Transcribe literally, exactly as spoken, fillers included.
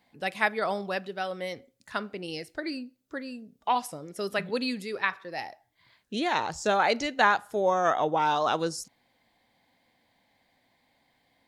like have your own web development company is pretty, pretty awesome. So it's like, what do you do after that? Yeah. So I did that for a while. I was